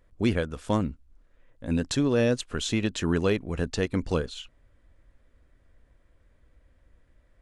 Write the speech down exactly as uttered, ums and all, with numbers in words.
We had the fun, and the two lads proceeded to relate what had taken place.